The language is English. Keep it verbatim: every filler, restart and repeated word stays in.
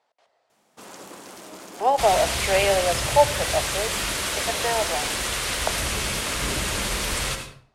Mobile Australia's corporate office is in Melbourne.